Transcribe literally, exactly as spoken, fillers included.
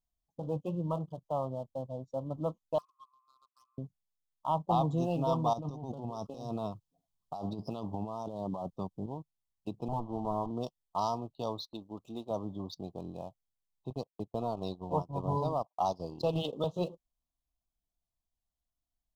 तो देख के ही मन खट्टा हो जाता है भाई साहब, मतलब क्या ही। आप तो आप मुझे ना जितना एकदम मतलब बातों वो को कर देते घुमाते हैं हैं। ना, आप जितना घुमा रहे हैं बातों को, इतना घुमाओ में आम क्या उसकी गुठली का भी जूस निकल जाए। ठीक है, इतना नहीं घुमाते भाई ओहो। साहब, आप आ जाइए। चलिए वैसे,